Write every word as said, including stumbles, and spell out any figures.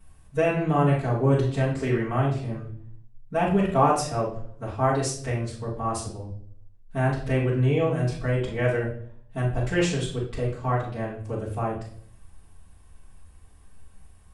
Then Monica would gently remind him that with God's help, the hardest things were possible, and they would kneel and pray together, and Patricius would take heart again for the fight.